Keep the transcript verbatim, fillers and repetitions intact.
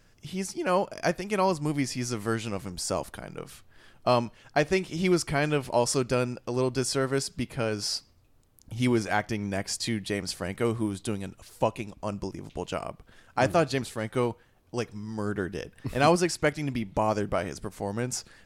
he's, you know, I think in all his movies, he's a version of himself, kind of. Um, I think he was kind of also done a little disservice because he was acting next to James Franco, who was doing a fucking unbelievable job. I mm. thought James Franco like murdered it, and I was expecting to be bothered by his performance,